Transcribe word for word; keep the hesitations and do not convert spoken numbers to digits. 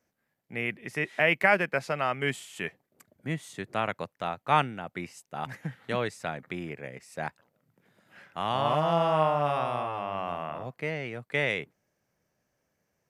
niin se ei käytetä sanaa myssy. Myssy tarkoittaa kannabista joissain piireissä. Aa, okei, okei.